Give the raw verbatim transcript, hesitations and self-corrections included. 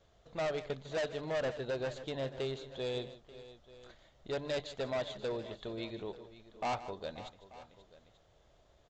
Navi kad izađe morate da ga skinete isto jer nećete moći da uđete u igru ako ga niste.